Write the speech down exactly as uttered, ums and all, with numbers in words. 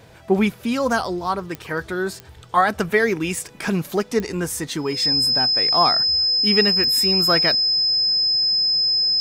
but we feel that a lot of the characters are at the very least conflicted in the situations that they are. Even if it seems like at